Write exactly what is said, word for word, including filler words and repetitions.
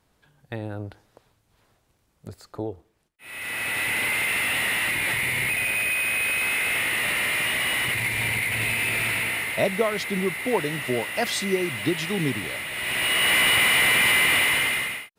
and it's cool. Ed Garston reporting for F C A Digital Media.